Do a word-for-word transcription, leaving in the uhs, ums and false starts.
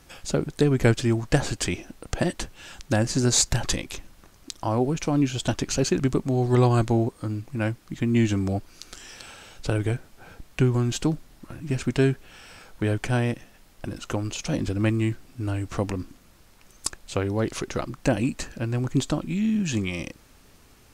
So there we go to the Audacity pet. Now this is a static. I always try and use a static, so they seem to be a bit more reliable, and you know you can use them more. So there we go. Do one install? Yes, we do. We OK it, and it's gone straight into the menu, no problem. So you wait for it to update, and then we can start using it.